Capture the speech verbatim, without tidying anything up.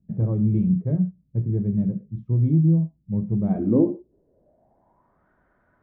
metterò il link, andatevi a vedere il suo video, molto bello.